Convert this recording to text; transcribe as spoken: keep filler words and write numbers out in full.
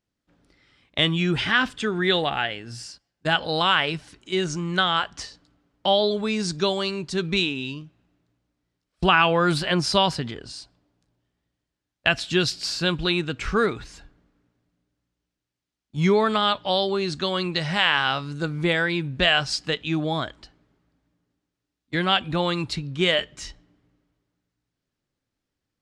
And you have to realize that life is not always going to be flowers and sausages. That's just simply the truth. You're not always going to have the very best that you want. You're not going to get